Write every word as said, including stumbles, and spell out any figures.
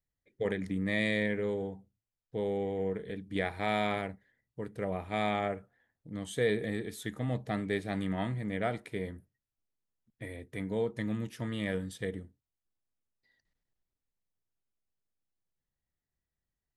por el dinero, por el viajar, por trabajar. No sé, eh, estoy como tan desanimado en general que eh, tengo, tengo mucho miedo, en serio.